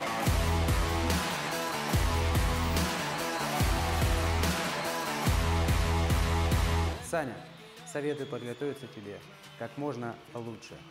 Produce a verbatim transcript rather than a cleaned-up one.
Саня, советую подготовиться тебе как можно лучше.